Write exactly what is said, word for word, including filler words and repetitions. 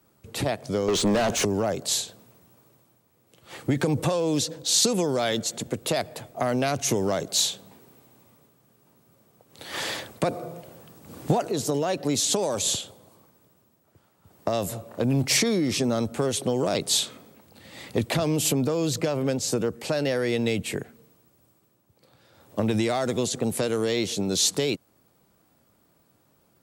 protect those natural rights. We compose civil rights to protect our natural rights. But what is the likely source of an intrusion on personal rights? It comes from those governments that are plenary in nature. Under the Articles of Confederation, the state